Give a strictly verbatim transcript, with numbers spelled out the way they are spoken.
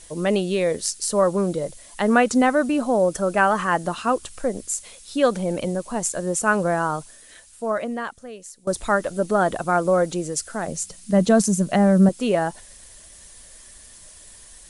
many years, sore wounded, and might never be whole till Galahad the Haut Prince healed him in the quest of the Sangreal, for in that place was part of the blood of our Lord Jesus Christ, that Joseph of Arimathea